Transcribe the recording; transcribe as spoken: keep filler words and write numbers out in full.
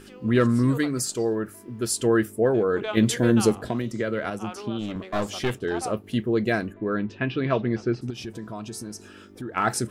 we are moving the story the story forward in terms of coming together as a team of shifters, of people again who are intentionally helping assist with the shift in consciousness through acts of